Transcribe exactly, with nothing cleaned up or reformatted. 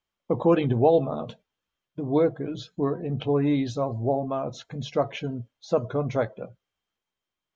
According to Walmart, the workers were employees of Walmart's construction subcontractor.